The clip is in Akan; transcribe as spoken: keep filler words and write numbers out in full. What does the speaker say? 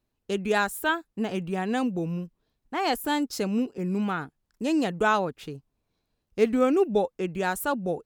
aduasa na aduanan bɔ mu na yɛsan kyɛ mu enum a yɛnya du awotwe. aduonu bɔ aduasa bɔ